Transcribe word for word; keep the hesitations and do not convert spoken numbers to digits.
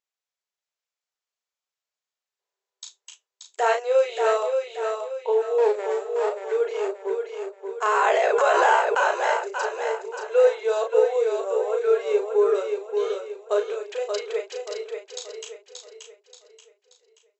Tani ó yọ owó lórí epo? Ààrẹ Bọ́lá Ahmed Tinubu ló yọ owó ìrànwọ́ lórí epo rọ̀ ní ọdún twenty twenty.